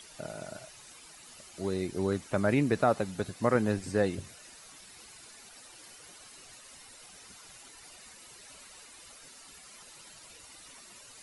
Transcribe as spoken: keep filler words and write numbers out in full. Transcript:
آه، و- والتمارين بتاعتك بتتمرن ازاي؟